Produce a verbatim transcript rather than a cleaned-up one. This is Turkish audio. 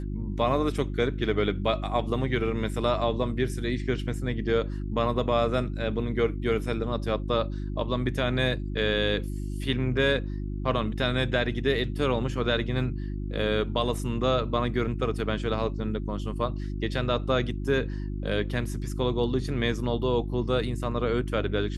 Bana da çok garip geliyor böyle. Ba- ablamı görüyorum mesela, ablam bir süre iş görüşmesine gidiyor. Bana da bazen e, bunun gör görsellerini atıyor. Hatta ablam bir tane e, filmde, pardon, bir tane dergide editör olmuş. O derginin e, balasında bana görüntüler atıyor. Ben şöyle halkın önünde konuştum falan. Geçen de hatta gitti, e, kendisi psikolog olduğu için mezun olduğu okulda insanlara öğüt verdi birazcık.